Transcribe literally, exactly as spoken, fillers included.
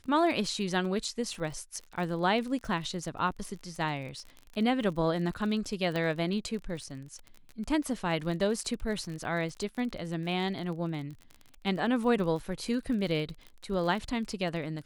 Smaller issues on which this rests are the lively clashes of opposite desires, inevitable in the coming together of any two persons, intensified when those two persons are as different as a man and a woman, and unavoidable for two committed to a lifetime together in the